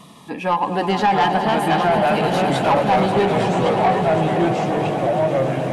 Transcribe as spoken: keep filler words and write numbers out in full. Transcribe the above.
Genre, bah déjà l'adresse, je suis en plein milieu du